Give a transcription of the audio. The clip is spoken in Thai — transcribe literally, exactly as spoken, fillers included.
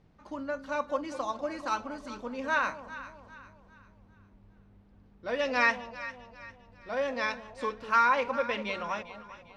คุณนะครับคนที่สองคนที่สามคนที่สี่คนที่ห้าแล้วยังไงแล้วยังไงสุดท้ายก็ไม่เป็นเมียน้อย